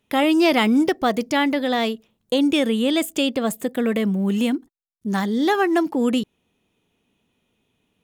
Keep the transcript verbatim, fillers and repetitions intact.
കഴിഞ്ഞ രണ്ട് പതിറ്റാണ്ടുകളായി എൻറെ റിയൽ എസ്റ്റേറ്റ് വസ്തുക്കളുടെ മൂല്യം നല്ലവണ്ണം കൂടി.